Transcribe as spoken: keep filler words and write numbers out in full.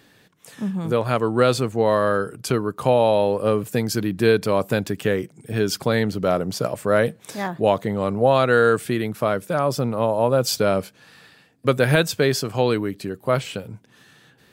Mm-hmm. They'll have a reservoir to recall of things that he did to authenticate his claims about himself, right? Yeah. Walking on water, feeding five thousand, all, all that stuff. But the headspace of Holy Week, to your question,